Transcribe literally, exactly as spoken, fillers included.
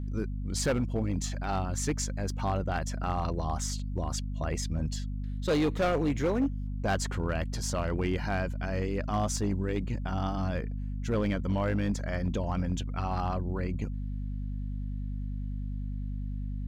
the seven point six as part of that uh, last last placement. So you're currently drilling? That's correct. So we have a R C rig uh, drilling at the moment and diamond uh, rig.